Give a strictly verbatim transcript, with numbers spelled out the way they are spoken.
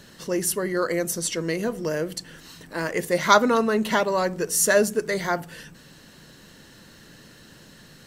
place where your ancestor may have lived. Uh, if they have an online catalog that says that they have